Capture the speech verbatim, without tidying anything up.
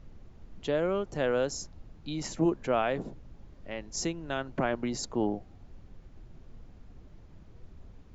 Gerald Terrace, Eastwood Drive, and Xingnan Primary School.